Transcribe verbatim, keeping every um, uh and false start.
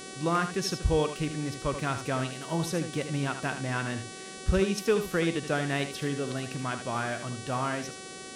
like to support keeping this podcast going and also get me up that mountain, please feel free to donate through the link in my bio on diaries